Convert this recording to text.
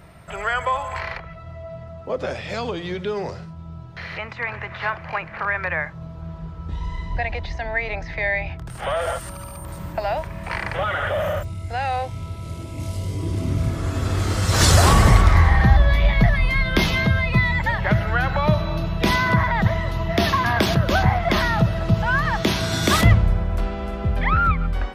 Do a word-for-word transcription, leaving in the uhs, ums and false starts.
Rambo? What the hell are you doing? Entering the jump point perimeter. I'm gonna get you some readings, Fury. What? Hello? Monica. Hello? Captain Rambo?